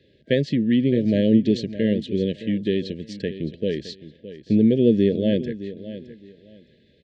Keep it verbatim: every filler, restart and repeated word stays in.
Fancy reading of my own disappearance within a few days of its taking place, in the middle of the Atlantic.